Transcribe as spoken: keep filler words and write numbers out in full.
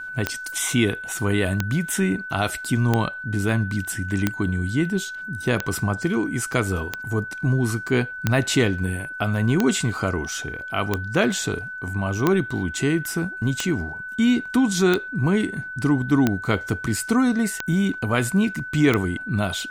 Значит, все свои амбиции, а в кино без амбиций далеко не уедешь, я посмотрел и сказал, вот музыка начальная, она не очень хорошая, а вот дальше в мажоре получается ничего. И тут же мы друг к другу как-то пристроились, и возник первый наш